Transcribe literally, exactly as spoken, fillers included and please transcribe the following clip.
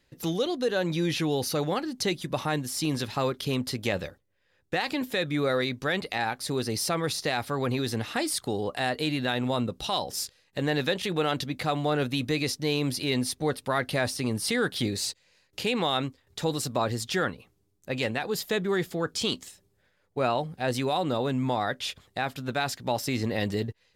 It's a little bit unusual, so I wanted to take you behind the scenes of how it came together. Back in February, Brent Axe, who was a summer staffer when he was in high school at eighty-nine point one The Pulse, and then eventually went on to become one of the biggest names in sports broadcasting in Syracuse, came on, told us about his journey. Again, that was February fourteenth. Well, as you all know, in March, after the basketball season ended,